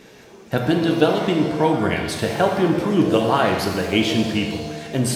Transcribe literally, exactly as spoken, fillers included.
have been developing programs to help improve the lives of the Haitian people and